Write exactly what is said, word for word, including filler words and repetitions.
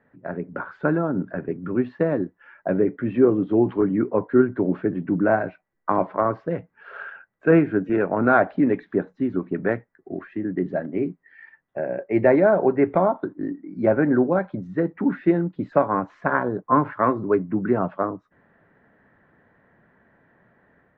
avec Barcelone, avec Bruxelles, avec plusieurs autres lieux occultes où on fait du doublage en français. Tu sais, je veux dire, on a acquis une expertise au Québec au fil des années. Euh, et d'ailleurs, au départ, il y avait une loi qui disait tout film qui sort en salle en France doit être doublé en France.